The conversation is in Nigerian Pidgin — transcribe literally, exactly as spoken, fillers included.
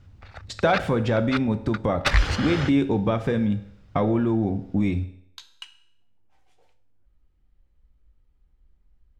Start for Jabi Motor Park wey dey Obafemi Awolowo Way.